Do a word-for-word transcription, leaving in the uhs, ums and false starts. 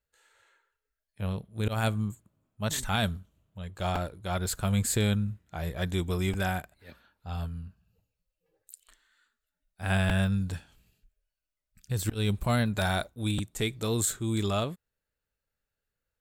you know, we don't have much time. Like God, God is coming soon. I, I do believe that. Yep. Um, and it's really important that we take those who we love